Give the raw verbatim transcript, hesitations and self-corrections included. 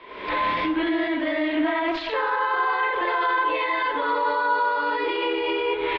by wyrwać świat dla niewoli.